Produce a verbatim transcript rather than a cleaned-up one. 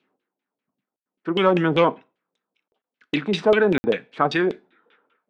들고 다니면서 읽기 시작을 했는데 사실